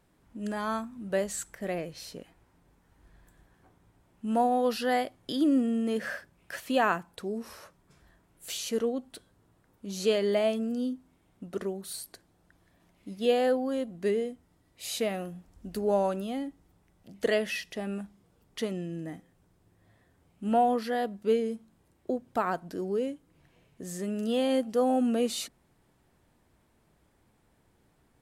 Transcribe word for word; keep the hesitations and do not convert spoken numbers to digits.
na bezkresie. Może innych kwiatów wśród zieleni brust jęłyby się dłonie dreszczem czynne. Może by upadły z niedomyślności